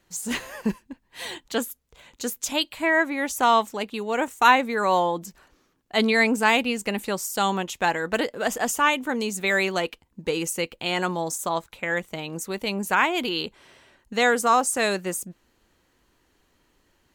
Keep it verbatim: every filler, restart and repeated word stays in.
just just take care of yourself like you would a five-year-old, and your anxiety is going to feel so much better. But aside from these very like basic animal self-care things, with anxiety, there's also this